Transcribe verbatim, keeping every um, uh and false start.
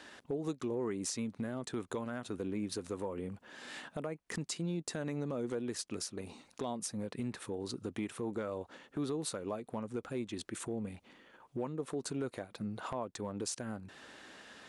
All the glory seemed now to have gone out of the leaves of the volume, and I continued turning them over listlessly, glancing at intervals at the beautiful girl, who was also like one of the pages before me, wonderful to look at and hard to understand.